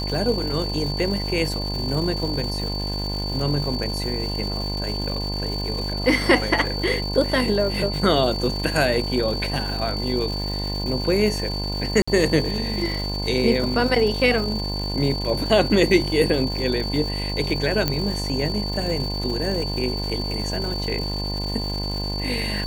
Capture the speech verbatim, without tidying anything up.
Claro, pues no, y el tema es que eso no me convenció. No me convenció y dije, no, estáis loco, estáis equivocado. No puede ser. Tú estás loco. No, tú estás equivocado, amigo. No puede ser. eh, Mis papás me dijeron. Mis papás me dijeron que le pie... Es que claro, a mí me hacían esta aventura de que el, en esa noche